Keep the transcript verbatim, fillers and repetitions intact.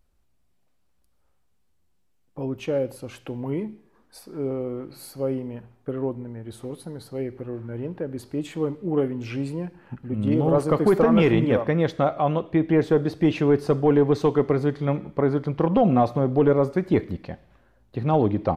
Получается, что мы своими природными ресурсами, своей природной рентой обеспечиваем уровень жизни людей ну, в развитых странах. В какой-то мере мира. Нет, конечно, оно прежде всего обеспечивается более высокой производительным, производительным трудом на основе более развитой техники, технологий там.